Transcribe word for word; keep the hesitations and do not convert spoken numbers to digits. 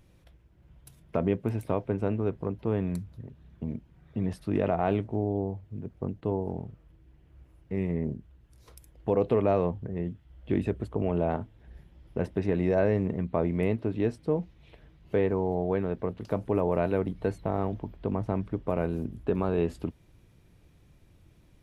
También pues estaba pensando de pronto en, en, en estudiar algo, de pronto, eh, por otro lado, eh, yo hice pues como la, la especialidad en, en pavimentos y esto, pero bueno, de pronto el campo laboral ahorita está un poquito más amplio para el tema de estructura